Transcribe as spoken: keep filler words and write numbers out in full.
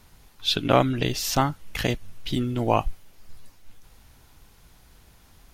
se nomment les Saint-Crépinois.